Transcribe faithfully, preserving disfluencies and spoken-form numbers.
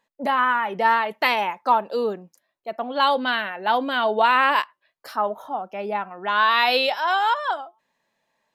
ได้ได้แต่ก่อนอื่นแกต้องเล่ามาเล่ามาว่าเขาขอแกอย่างไรเออ